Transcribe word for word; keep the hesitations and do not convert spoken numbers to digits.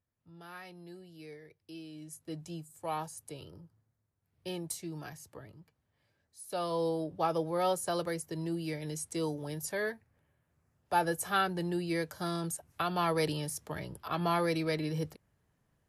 my new year is the defrosting into my spring. So while the world celebrates the new year and it's still winter, by the time the new year comes, I'm already in spring. I'm already ready to hit the